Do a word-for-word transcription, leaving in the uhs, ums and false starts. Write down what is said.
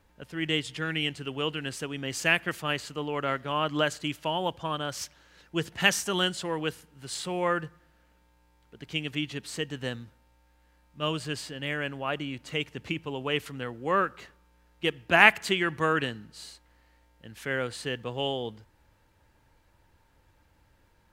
a three days journey into the wilderness that we may sacrifice to the Lord our God, lest he fall upon us with pestilence or with the sword. But the king of Egypt said to them, Moses and Aaron, why do you take the people away from their work? Get back to your burdens. And Pharaoh said, behold,